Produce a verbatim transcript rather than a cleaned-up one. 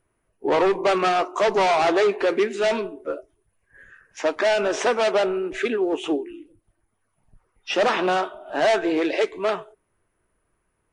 وربما قضى عليك بالذنب فكان سببا في الوصول. شرحنا هذه الحكمة